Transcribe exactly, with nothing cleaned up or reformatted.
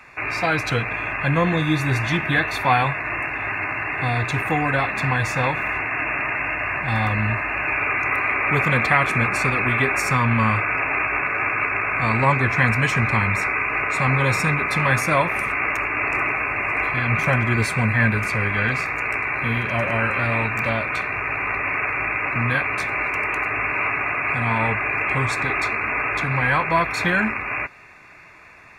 size to it. I normally use this G P X file uh, to forward out to myself um, with an attachment so that we get some uh, uh, longer transmission times. So I'm going to send it to myself. Okay, I'm trying to do this one-handed, sorry guys. A R R L dot net, and I'll post it to my outbox here.